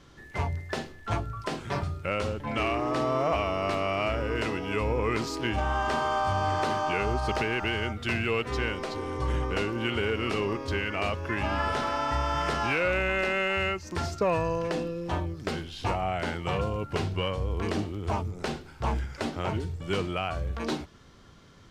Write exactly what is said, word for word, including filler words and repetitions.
At night when you're asleep, just a baby into your tent, and your little old tent I'll creep. Yes, the stars they shine up above, honey, they'll light